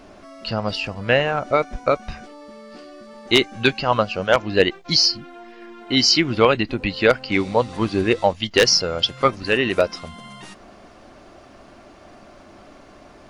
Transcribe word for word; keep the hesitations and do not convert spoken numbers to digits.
Karma sur mer, hop, hop. Et de Karma sur mer, vous allez ici. Et ici, vous aurez des topiqueurs qui augmentent vos E V en vitesse à chaque fois que vous allez les battre.